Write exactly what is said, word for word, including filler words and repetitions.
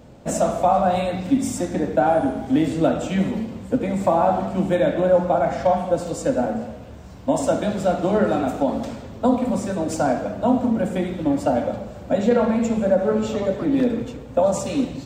Essa fala entre secretário e legislativo, eu tenho falado que o vereador é o para-choque da sociedade. Nós sabemos a dor lá na ponta. Não que você não saiba, não que o prefeito não saiba, mas geralmente o vereador que chega primeiro. Então, assim,